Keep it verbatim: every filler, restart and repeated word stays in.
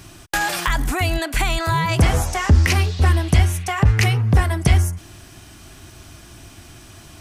I bring the pain like this.